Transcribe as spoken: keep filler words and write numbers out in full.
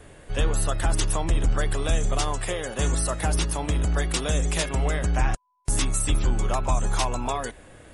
They was sarcastic, told me to break a leg, but I don't care. They was sarcastic, told me to break a leg. Kevin Ware, bad seafood, I bought a calamari.